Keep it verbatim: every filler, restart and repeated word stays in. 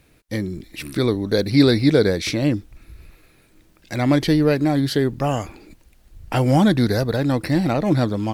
and feel that healer, healer, that shame. And I'm going to tell you right now, you say, bro, I want to do that, but I know can't. I don't have the